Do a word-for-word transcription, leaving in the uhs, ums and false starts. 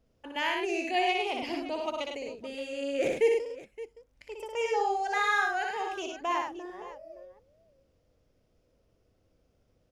หน้านี้ก็ยังเห็นทำตัวปกติดีใครจะไม่รู้ล่ะว่าเขาคิดแบบนั้น